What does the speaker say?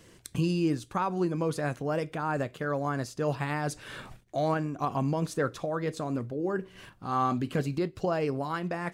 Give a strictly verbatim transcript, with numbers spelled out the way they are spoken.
He is probably the most athletic guy that Carolina still has on uh, amongst their targets on the board um, because he did play linebacker